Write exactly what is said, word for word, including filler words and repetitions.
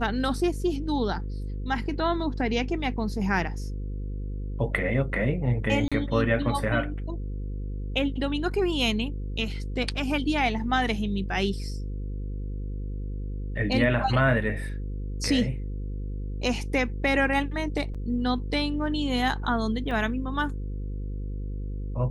sea, no sé si es duda. Más que todo me gustaría que me aconsejaras. Ok, ok. ¿En qué, en qué El podría aconsejar? domingo, el domingo que viene, este es el Día de las Madres en mi país. El Día El de las cual, Madres. sí, Ok. este, pero realmente no tengo ni idea a dónde llevar a mi mamá.